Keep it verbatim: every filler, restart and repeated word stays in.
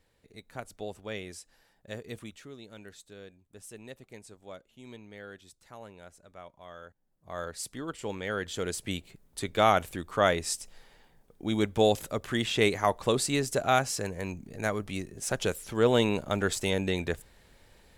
it cuts both ways. If we truly understood the significance of what human marriage is telling us about our our spiritual marriage, so to speak, to God through Christ, we would both appreciate how close he is to us, and, and, and that would be such a thrilling understanding to